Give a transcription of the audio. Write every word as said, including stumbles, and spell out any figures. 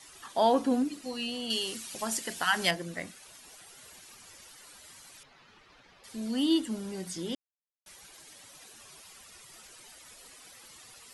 어, 도미구이. 어, 맛있겠다. 아니야, 근데. 구이 종류지.